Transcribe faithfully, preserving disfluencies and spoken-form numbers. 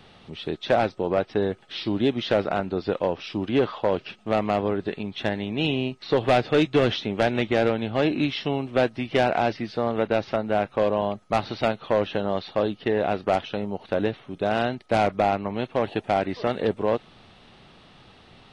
میشه، چه از بابت شوری بیش از اندازه آب، شوری خاک و موارد این چنینی صحبت‌هایی داشتیم و نگرانی‌های ایشون و دیگر عزیزان و دستاندرکاران، مخصوصا کارشناس‌هایی که از بخش‌های مختلف بودند، در برنامه پارک پریسان ابراز